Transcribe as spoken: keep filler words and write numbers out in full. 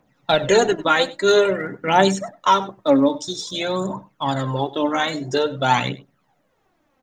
A dirt biker rides up a rocky hill on a motorized dirt bike.